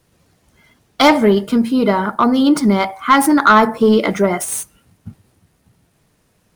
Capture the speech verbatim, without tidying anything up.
Every computer on the Internet has an I P address.